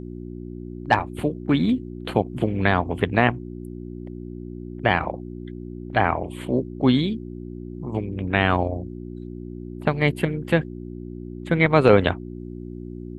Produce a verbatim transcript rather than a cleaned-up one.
Đảo Phú Quý thuộc vùng nào của Việt Nam? Đảo Đảo Phú Quý vùng nào? Sao nghe chưa chưa chưa nghe bao giờ nhỉ?